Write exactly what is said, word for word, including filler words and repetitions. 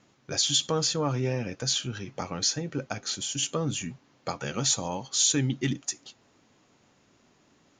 La suspension arrière est assurée par un simple axe suspendu par des ressorts semi-elliptiques.